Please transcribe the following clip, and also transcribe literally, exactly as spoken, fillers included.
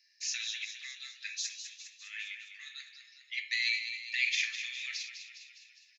selling a product and so buying a product, eBay takes your dollars.